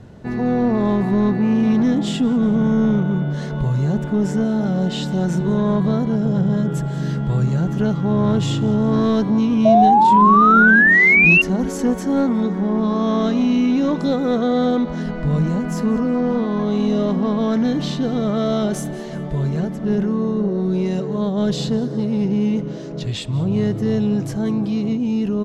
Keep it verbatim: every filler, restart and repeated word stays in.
خوابینشون باید گذشت از باورت، باید رها شد نیمه جون بی ترس تنهایی و غم، باید تو رویاها نشست، باید به روی عاشقی چشمای دلتنگی رو